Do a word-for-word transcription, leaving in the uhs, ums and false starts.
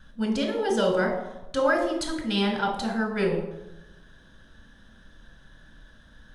When dinner was over, Dorothy took Nan up to her room.